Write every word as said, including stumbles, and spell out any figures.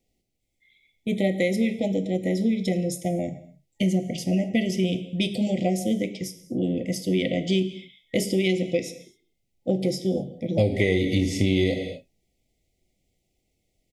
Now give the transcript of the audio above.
Y traté de subir, cuando traté de subir ya no estaba esa persona, pero sí vi como rastros de que estu- estuviera allí, estuviese pues, o que estuvo, perdón. Ok, y si